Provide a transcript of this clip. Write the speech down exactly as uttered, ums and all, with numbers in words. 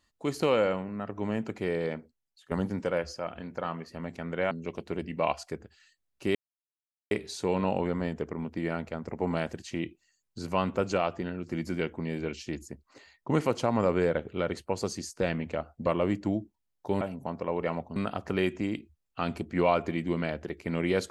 Questo è un argomento che sicuramente interessa entrambi, sia a me che a Andrea, un giocatore di basket, che sono ovviamente per motivi anche antropometrici svantaggiati nell'utilizzo di alcuni esercizi. Come facciamo ad avere la risposta sistemica, parlavi tu, con, in quanto lavoriamo con atleti anche più alti di due metri, che non riescono